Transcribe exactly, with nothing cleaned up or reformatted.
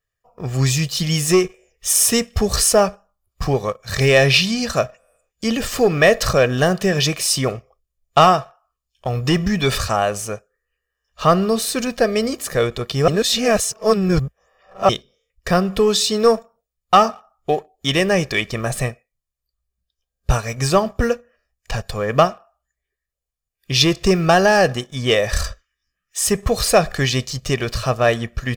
vous utilisez « c'est pour ça » pour réagir, il faut mettre l'interjection «あ» en début de phrase. 反応するために使うときは、イヌシアスオンヌに関東詞の「あ」を入れないといけません。Par exemple, 例えば、J'étais malade hier. C'est pour ça que j'ai quitté le travail plus